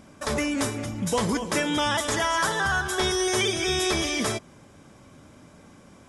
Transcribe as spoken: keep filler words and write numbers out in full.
बहुत मजा